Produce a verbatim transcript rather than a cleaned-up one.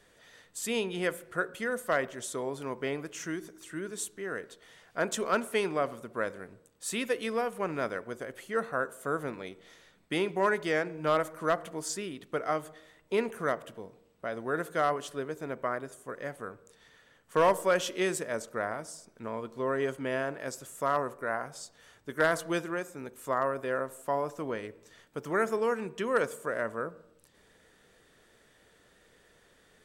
Seeing ye have purified your souls in obeying the truth through the Spirit, unto unfeigned love of the brethren, see that ye love one another with a pure heart fervently, being born again, not of corruptible seed, but of incorruptible, by the word of God which liveth and abideth forever. For all flesh is as grass, and all the glory of man as the flower of grass. The grass withereth, and the flower thereof falleth away. But the word of the Lord endureth forever.